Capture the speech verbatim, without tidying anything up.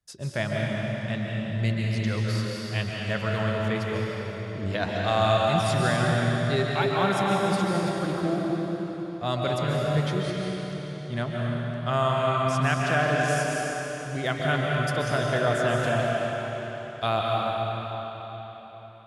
and family and Minions jokes and never going to Facebook. Yeah. Uh, Instagram, it, I honestly think Instagram is pretty cool, um, but it's mainly for pictures, you know. Um, Snapchat is, we, I'm kind of, I'm still trying to figure out Snapchat. Uh,